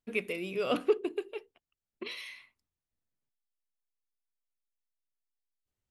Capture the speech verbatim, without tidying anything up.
Lo que te digo.